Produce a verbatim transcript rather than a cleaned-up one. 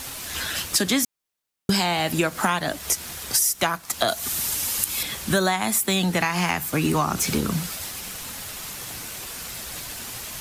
So just have your product stocked up. The last thing that I have for you all to do